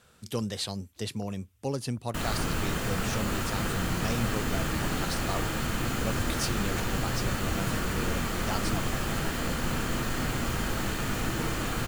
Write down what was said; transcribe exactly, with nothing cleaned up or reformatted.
done this on this morning Bulletin podcast. It's been done so many times on the main Bulletin podcast about whether Coutinho's coming back to Liverpool. I don't think that's not